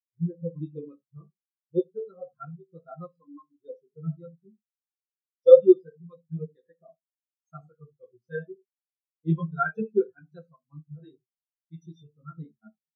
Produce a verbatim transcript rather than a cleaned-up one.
ଅଭିଲେଖ ଗୁଡ଼ିକ ମଧ୍ୟ ମୁଖ୍ୟତଃ ଧାର୍ମିକ ଦାନ ସମ୍ବନ୍ଧୀୟ ସୂଚନା ଦିଅନ୍ତି, ଯଦିଓ ସେଥିମଧ୍ୟରୁ କେତେକ ଶାସକଙ୍କ ବିଷୟରେ ଏବଂ ରାଜକୀୟ ଢାଞ୍ଚା ସମ୍ବନ୍ଧରେ କିଛି ସୂଚନା ଦେଇଥାନ୍ତି।